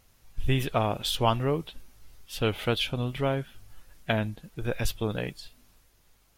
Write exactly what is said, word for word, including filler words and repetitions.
These are Swan Road, Sir Fred Shonnell Drive and The Esplanade.